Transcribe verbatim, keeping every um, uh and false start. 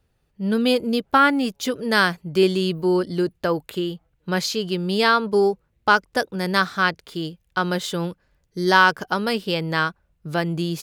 ꯅꯨꯃꯤꯠ ꯅꯤꯄꯥꯟꯅꯤ ꯆꯨꯞꯅ ꯗꯤꯜꯂꯤꯕꯨ ꯂꯨꯠ ꯇꯧꯈꯤ, ꯃꯁꯤꯒꯤ ꯃꯤꯌꯥꯝꯕꯨ ꯄꯥꯛꯇꯛꯅꯅ ꯍꯥꯠꯈꯤ ꯑꯃꯁꯨꯡ ꯂꯥꯛꯈ ꯑꯃ ꯍꯦꯟꯅ ꯕꯟꯗꯤ